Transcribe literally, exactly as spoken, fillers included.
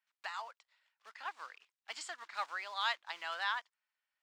about recovery. I just said recovery a lot. I know that.